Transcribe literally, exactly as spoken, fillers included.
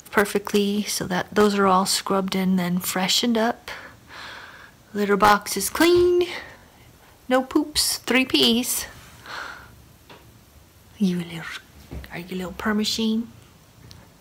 perfectly so that those are all scrubbed and then freshened up. Litter box is clean. No poops. Three P's. You little, are you a little per machine?